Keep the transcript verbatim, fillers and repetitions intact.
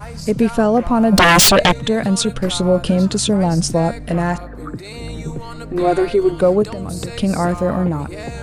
It befell upon a day Sir Ector and Sir Percival came to Sir Launcelot and asked him whether he would go with them unto King Arthur or not.